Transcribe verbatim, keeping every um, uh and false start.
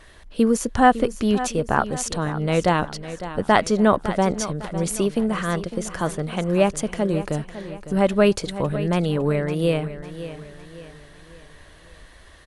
He was a perfect beauty about this time, no doubt, but that did not prevent him from receiving the hand of his cousin Henrietta Kaluga, who had waited for him many a weary year.